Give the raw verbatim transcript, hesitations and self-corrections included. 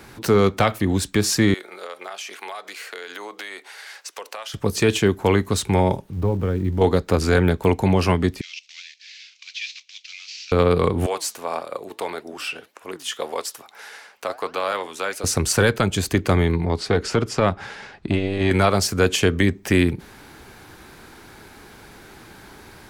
Takvi uspjesi naših mladih ljudi, sportaši podsjećaju koliko smo dobra i bogata zemlja, koliko možemo biti još bolji. A često puta nas vodstva u tome guše, politička vodstva. Tako da, evo, zaista sam sretan, čestitam im od sveg srca i nadam se da će biti